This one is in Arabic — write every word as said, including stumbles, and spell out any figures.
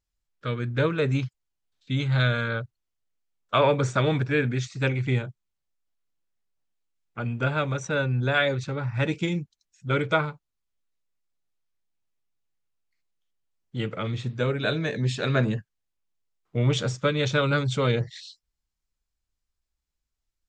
طب الدولة دي فيها اه اه بس عموما بت- بيشتي تلج فيها. عندها مثلا لاعب شبه هاري كين في الدوري بتاعها. يبقى مش الدوري الألماني، مش ألمانيا، ومش أسبانيا عشان قلناها من شوية.